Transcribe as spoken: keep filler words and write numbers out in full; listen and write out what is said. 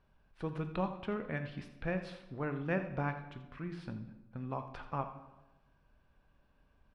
So the doctor and his pets were led back to prison and locked up.